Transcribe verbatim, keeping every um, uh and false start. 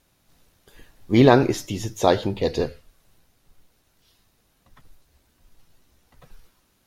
Wie lang ist diese Zeichenkette?